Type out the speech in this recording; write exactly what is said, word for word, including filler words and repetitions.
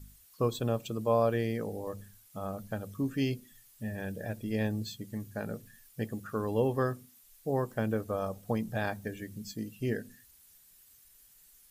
close enough to the body or uh, kind of poofy, and at the ends you can kind of make them curl over or kind of uh, point back, as you can see here.